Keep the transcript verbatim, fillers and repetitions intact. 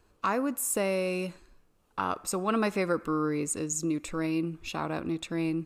I would say, uh, so one of my favorite breweries is New Terrain. Shout out New Terrain.